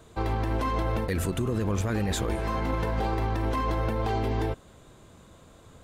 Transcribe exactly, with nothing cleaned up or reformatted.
El futuro de Volkswagen es hoy.